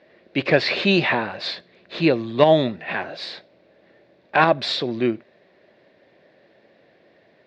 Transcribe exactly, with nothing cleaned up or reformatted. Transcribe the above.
Because He has, He alone has, absolute